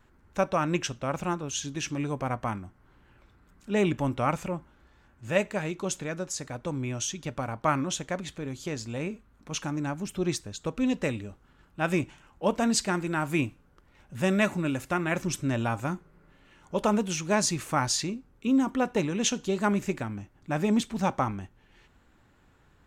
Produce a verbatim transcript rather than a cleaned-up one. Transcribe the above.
Θα το ανοίξω το άρθρο να το συζητήσουμε λίγο παραπάνω. Λέει λοιπόν το άρθρο δέκα, είκοσι, τριάντα τοις εκατό μείωση και παραπάνω σε κάποιες περιοχές, λέει, από Σκανδιναβούς τουρίστες, το οποίο είναι τέλειο. Δηλαδή, όταν οι Σκανδιναβοί δεν έχουν λεφτά να έρθουν στην Ελλάδα, όταν δεν τους βγάζει η φάση, είναι απλά τέλειο. Λες, οκ, okay, γαμηθήκαμε. Δηλαδή, εμείς πού θα πάμε?